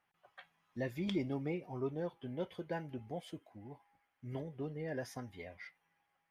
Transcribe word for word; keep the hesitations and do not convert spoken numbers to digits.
La ville est nommée en l'honneur de Notre-Dame de Bon Secours, nom donné à la Sainte Vierge.